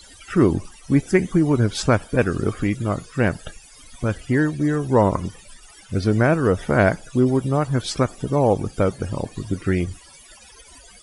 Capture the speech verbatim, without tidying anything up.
True, we think we would have slept better if we'd not dreamt, but here we are wrong. As a matter of fact, we would not have slept at all without the help of the dream.